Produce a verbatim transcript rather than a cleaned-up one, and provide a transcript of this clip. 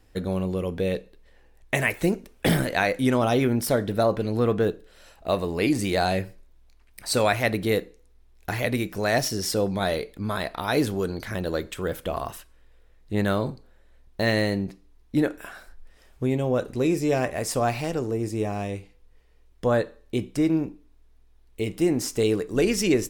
going a little bit. And I think, I you know what, I even started developing a little bit of a lazy eye. So I had to get, I had to get glasses so my, my eyes wouldn't kind of like drift off, you know? And, you know, well, you know what, lazy eye, so I had a lazy eye, but it didn't, it didn't stay, lazy is